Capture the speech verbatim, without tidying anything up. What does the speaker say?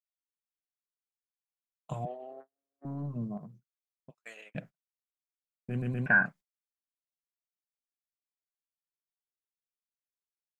อ๋อ โอเคครับ ครับ